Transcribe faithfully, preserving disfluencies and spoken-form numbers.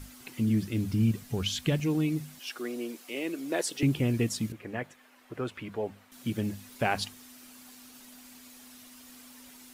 and use Indeed for scheduling, screening, and messaging candidates so you can connect with those people even faster.